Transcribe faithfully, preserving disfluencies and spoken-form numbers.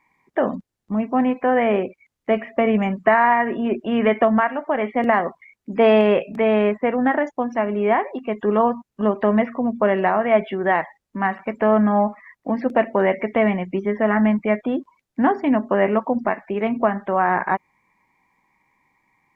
muy bonito de, de experimentar y, y de tomarlo por ese lado, de, de ser una responsabilidad y que tú lo, lo tomes como por el lado de ayudar, más que todo no un superpoder que te beneficie solamente a ti, no, sino poderlo compartir en cuanto a, a